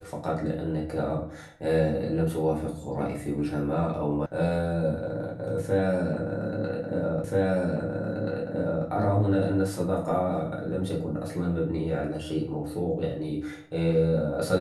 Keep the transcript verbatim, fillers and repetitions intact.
فقط لأنك آه، لم توافق رأي في وجهة ما أو ما آه، ف فأرى هنا أن الصداقة لم تكن أصلا مبنية على شيء موثوق، يعني آه،